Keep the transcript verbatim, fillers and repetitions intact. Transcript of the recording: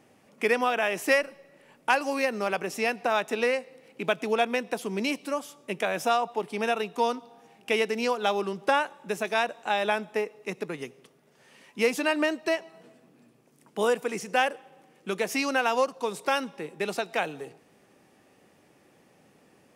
Queremos agradecer al Gobierno, a la presidenta Bachelet y particularmente a sus ministros, encabezados por Jimena Rincón, que haya tenido la voluntad de sacar adelante este proyecto. Y adicionalmente, poder felicitar lo que ha sido una labor constante de los alcaldes,